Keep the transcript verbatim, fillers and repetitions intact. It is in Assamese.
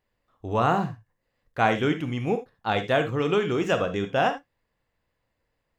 ৱাহ! কাইলৈ তুমি মোক আইতাৰ ঘৰলৈ লৈ যাবা, দেউতা?